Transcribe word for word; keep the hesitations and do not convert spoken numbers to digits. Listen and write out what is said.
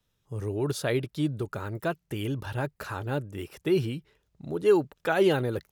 Road side की दुकान का तेल भरा खाना देखते ही मुझे उबकाई आने लगती है।